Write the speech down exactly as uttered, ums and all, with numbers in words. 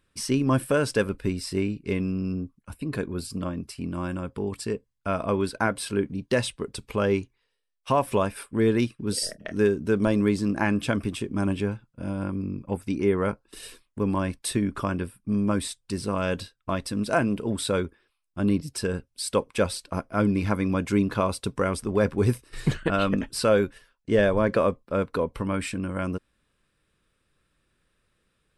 See, my first ever P C in, I think it was ninety-nine I bought it. Uh, I was absolutely desperate to play Half-Life, really, was yeah. the, the main reason, and Championship Manager um, of the era were my two kind of most desired items. And also I needed to stop just only having my Dreamcast to browse the web with. Um, so, yeah, well, I got a, I got a promotion around the